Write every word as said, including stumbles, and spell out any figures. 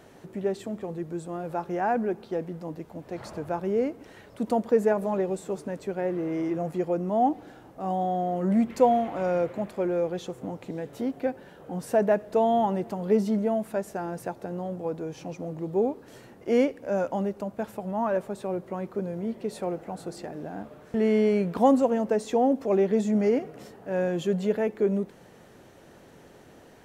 Populations qui ont des besoins variables, qui habitent dans des contextes variés, tout en préservant les ressources naturelles et l'environnement, en luttant euh, contre le réchauffement climatique, en s'adaptant, en étant résilient face à un certain nombre de changements globaux et euh, en étant performant à la fois sur le plan économique et sur le plan social. Les grandes orientations, pour les résumer, euh, je dirais que nous